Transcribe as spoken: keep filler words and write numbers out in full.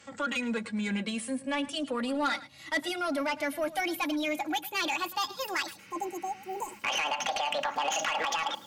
comforting the community since nineteen forty-one. A funeral director for thirty-seven years, Rick Snyder, has spent his life helping people through this. I signed up to take care of people, and this is part of my job.